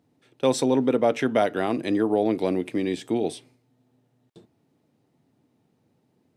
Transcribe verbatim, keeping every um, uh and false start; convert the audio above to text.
Tell us a little bit about your background and your role in Glenwood Community Schools.